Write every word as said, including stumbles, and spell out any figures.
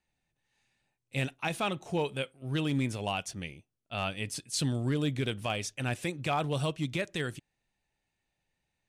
And I found a quote that really means a lot to me. Uh, it's some really good advice, and I think God will help you get there if you